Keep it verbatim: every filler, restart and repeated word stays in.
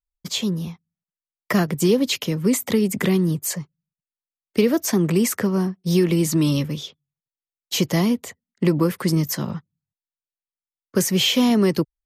Значение. Как девочке выстроить границы. Перевод с английского Юлии Змеевой. Читает Любовь Кузнецова. Посвящаем эту